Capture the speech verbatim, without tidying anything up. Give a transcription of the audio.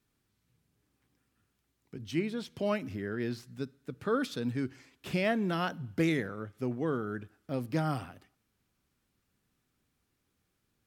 But Jesus' point here is that the person who cannot bear the Word of God.